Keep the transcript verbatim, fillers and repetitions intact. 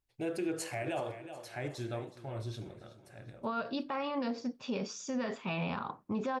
那这个材料材质当通常是什么呢？材料？我一般用的是铁丝的材料，你知道